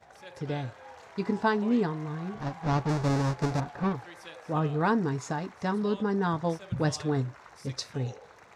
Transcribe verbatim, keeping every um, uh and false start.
today. You can find me online at robin van auken dot com. While you're on my site, download my novel, West Wind. It's free.